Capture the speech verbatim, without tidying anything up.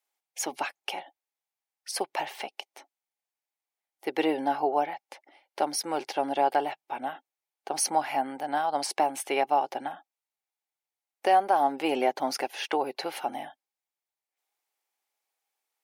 Så vacker, så perfekt. Det bruna håret, de smultronröda läpparna, de små händerna och de spänstiga vaderna. Det enda han vill är att hon ska förstå hur tuff han är.